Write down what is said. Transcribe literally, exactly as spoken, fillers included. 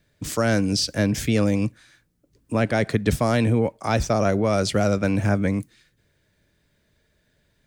friends and feeling like I could define who I thought I was rather than having